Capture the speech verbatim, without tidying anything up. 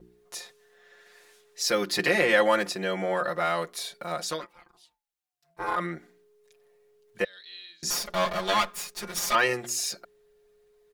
So today I wanted to know more about uh, solar panels. Um, there is a, a lot to the science